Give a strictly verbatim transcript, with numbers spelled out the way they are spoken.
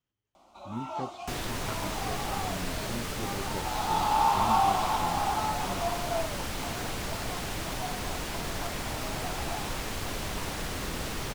mille quatre cent quarante-sept